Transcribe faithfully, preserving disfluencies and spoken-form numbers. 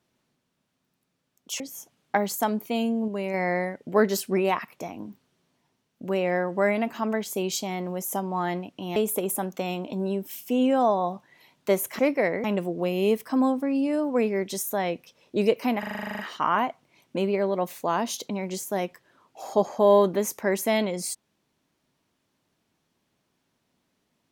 triggers are something where we're just reacting, where we're in a conversation with someone and they say something and you feel this trigger kind of wave come over you where you're just like, you get kind of hot, maybe you're a little flushed and you're just like, oh, this person is